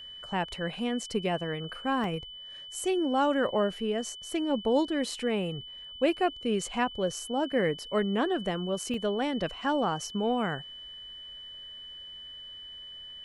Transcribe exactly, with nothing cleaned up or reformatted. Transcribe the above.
clapped her hands together and cried, "Sing louder, Orpheus, sing a bolder strain. Wake up these hapless sluggards, or none of them will see the land of Hellas more."